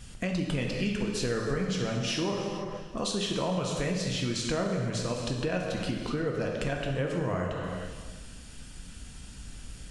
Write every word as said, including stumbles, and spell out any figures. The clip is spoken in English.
Auntie can't eat what Sarah brings her, I'm sure. Also, she'd almost fancy she was starving herself to death to keep clear of that Captain Everard.